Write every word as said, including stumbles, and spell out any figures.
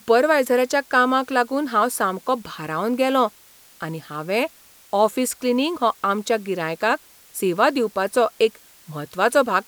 सुपरवायझराच्या कामाक लागून हांव सामको भारावन गेलों आनी हांवें ऑफिस क्लिनिंग हो आमच्या गिरायकांक सेवा दिवपाचो एक म्हत्वाचो भाग